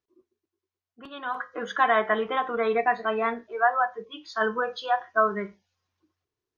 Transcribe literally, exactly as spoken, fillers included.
Gehienok euskara eta literatura irakasgaian ebaluatzetik salbuetsiak gaude.